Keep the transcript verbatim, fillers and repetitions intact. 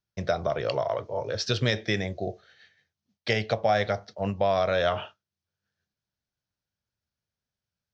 mitään tarjolla alkoholia. Sitten jos miettii niin kuin keikkapaikat, on baareja,